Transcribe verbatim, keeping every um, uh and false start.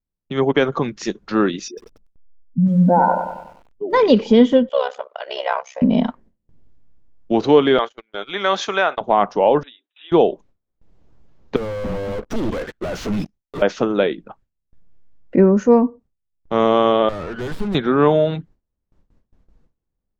因为会变得更紧致一些。明白了。那你平时做什么力量训练？我做力量训练，力量训练的话，主要是以肌肉的部位来分来分类的。比如说，呃，人身体之中，